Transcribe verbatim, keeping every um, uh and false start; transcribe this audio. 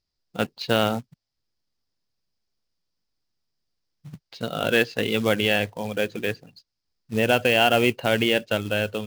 अच्छा। अच्छा, अरे सही है, बढ़िया है, कॉन्ग्रेचुलेशन। मेरा तो यार अभी थर्ड ईयर चल रहा है, तो